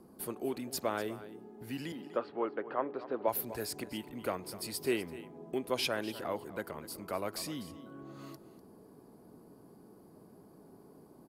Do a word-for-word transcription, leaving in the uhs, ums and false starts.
von Odin zwei, Willi, das wohl bekannteste Waffentestgebiet im ganzen System und wahrscheinlich auch in der ganzen Galaxie.